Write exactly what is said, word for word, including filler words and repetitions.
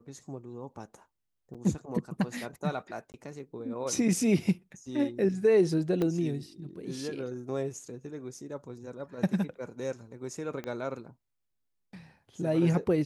Es como ludópata. Te gusta como caposear toda la plática ese huevón. Sí, sí, Sí, es de eso, es de los míos. No sí, puede es de los ser. nuestros. A ese le gusta ir a posear la plática y perderla. Le gusta ir a regalarla. ¿Se La hija, parece? pues,